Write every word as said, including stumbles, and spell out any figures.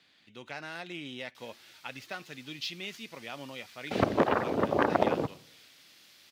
canali, ecco, a distanza di dodici mesi proviamo noi a fare il tagliando.